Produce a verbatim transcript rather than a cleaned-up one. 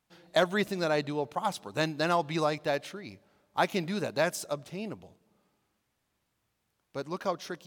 everything that I do will prosper. Then, then I'll be like that tree. I can do that. That's obtainable. But look how tricky